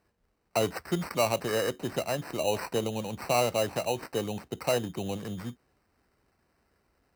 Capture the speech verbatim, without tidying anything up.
Als Künstler hatte er etliche Einzelausstellungen und zahlreiche Ausstellungsbeteiligungen in Süd